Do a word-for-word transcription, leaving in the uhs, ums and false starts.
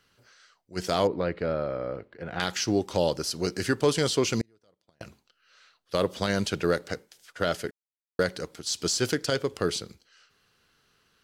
without like a an actual call. This if you're posting on social media without a plan, without a plan to direct pe- traffic, direct a specific type of person,